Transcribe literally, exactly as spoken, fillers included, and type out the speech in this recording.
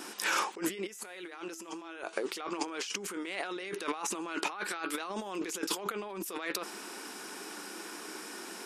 Und wie in Israel, wir haben das nochmal, ich glaube, noch einmal Stufe mehr erlebt, da war es nochmal ein paar Grad wärmer und ein bisschen trockener und so weiter.